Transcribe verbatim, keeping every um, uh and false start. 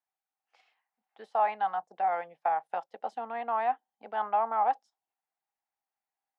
Du sa innan att det dör ungefär fyrtio personer i Norge i bränder om året.